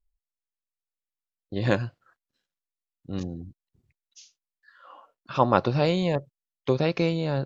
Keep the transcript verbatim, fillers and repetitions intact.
Vậy hả? Ừm. Hông, mà tôi thấy, a, tôi thấy cái, a